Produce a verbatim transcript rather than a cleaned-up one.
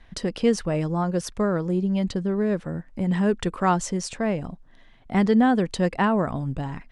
took his way along a spur leading into the river, in hope to cross his trail, and another took our own back,